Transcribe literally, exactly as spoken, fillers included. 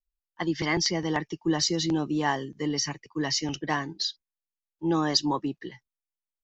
A diferència de l'articulació sinovial de les articulacions grans, no és movible.